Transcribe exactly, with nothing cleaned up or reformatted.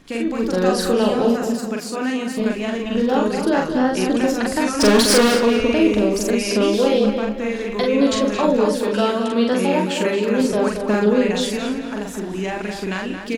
que ha impuesto Estados Unidos hacia su persona y en su calidad de ministro de Estado. Eh, una sanción eh, se por parte del gobierno de los Estados Unidos eh, frente a la supuesta vulneración a la seguridad regional que